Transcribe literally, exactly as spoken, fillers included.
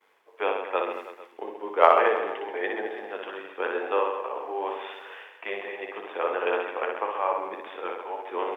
Afghanistan und Bulgarien und Rumänien sind natürlich zwei Länder, wo es Gentechnikkonzerne relativ einfach haben, mit Korruption